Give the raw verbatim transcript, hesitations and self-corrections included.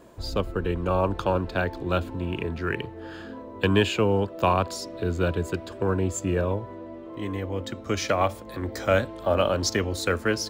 suffered a non-contact left knee injury. Initial thoughts is that it's a torn A C L. Being able to push off and cut on an unstable surface